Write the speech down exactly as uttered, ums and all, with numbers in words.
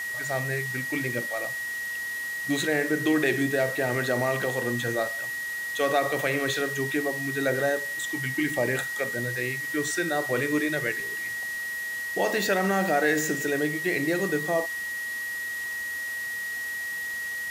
आपके सामने बिल्कुल नहीं कर पा रहा। दूसरे एंड पे दो डेब्यू थे आपके आमिर जमाल का, खुर्रम शहजाद का। चौथा आपका फ़हीम अशरफ, जो कि अब मुझे लग रहा है उसको बिल्कुल ही फारिग कर देना चाहिए, क्योंकि उससे ना बॉलिंग हो रही है ना बैटिंग हो रही है। बहुत ही शर्मनाक आ रहा है इस सिलसिले में, क्योंकि इंडिया को देखो आप